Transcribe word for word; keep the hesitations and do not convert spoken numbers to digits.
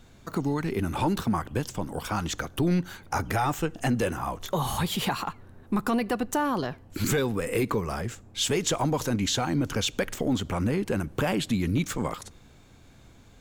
wakker worden in een handgemaakt bed van organisch katoen, agave en denhout. Oh ja, maar kan ik dat betalen? Veel bij Ecolife. Zweedse ambacht en design met respect voor onze planeet en een prijs die je niet verwacht.